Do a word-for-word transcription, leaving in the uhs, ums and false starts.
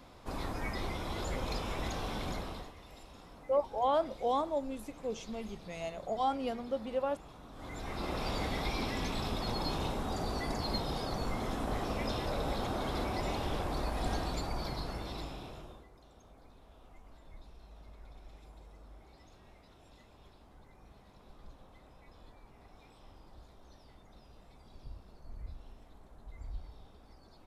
Yok, o an o an o müzik hoşuma gitmiyor yani. O an yanımda biri var.